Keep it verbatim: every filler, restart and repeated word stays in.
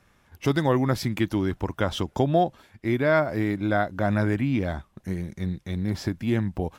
Yo tengo algunas inquietudes por caso. ¿Cómo era eh, la ganadería eh, en, en ese tiempo?